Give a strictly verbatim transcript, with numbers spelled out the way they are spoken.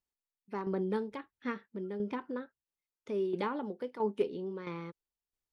và mình nâng cấp ha, mình nâng cấp nó. Thì đó là một cái câu chuyện mà